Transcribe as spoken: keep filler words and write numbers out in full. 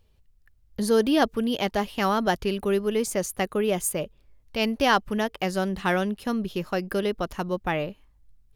যদি আপুনি এটা সেৱা বাতিল কৰিবলৈ চেষ্টা কৰি আছে, তেন্তে আপোনাক এজন ধাৰণক্ষম বিশেষজ্ঞলৈ পঠাব পাৰে।